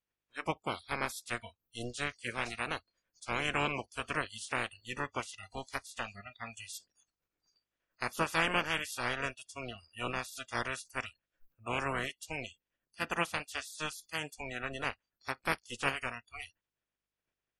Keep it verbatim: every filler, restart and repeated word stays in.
회복과 하마스 제거, 인질 귀환이라는 정의로운 목표들을 이스라엘은 이룰 것이라고 카츠 장관은 강조했습니다. 앞서 사이먼 해리스 아일랜드 총리와 요나스 가르스테르 노르웨이 총리, 페드로 산체스 스페인 총리는 이날 각각 기자회견을 통해